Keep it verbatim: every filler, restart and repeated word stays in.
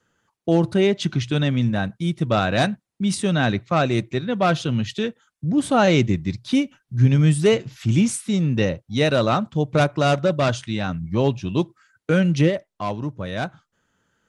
ortaya çıkış döneminden itibaren misyonerlik faaliyetlerine başlamıştı. Bu sayededir ki günümüzde Filistin'de yer alan topraklarda başlayan yolculuk önce Avrupa'ya,